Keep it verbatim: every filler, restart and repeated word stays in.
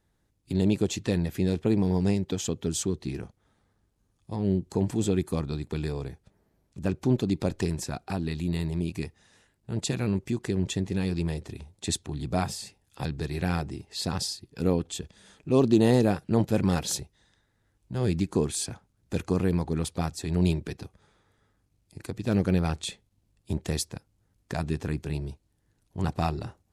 Il nemico ci tenne fin dal primo momento sotto il suo tiro. Ho un confuso ricordo di quelle ore. Dal punto di partenza alle linee nemiche non c'erano più che un centinaio di metri, cespugli bassi, alberi radi, sassi, rocce. L'ordine era non fermarsi. Noi di corsa percorremmo quello spazio in un impeto. Il capitano Canevacci, in testa, cadde tra i primi. Una palla